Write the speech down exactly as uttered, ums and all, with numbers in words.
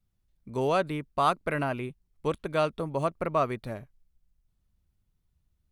ਗੋਆ ਦੀ ਪਾਕ ਪ੍ਰਣਾਲੀ ਪੁਰਤਗਾਲ ਤੋਂ ਬਹੁਤ ਪ੍ਰਭਾਵਿਤ ਹੈ।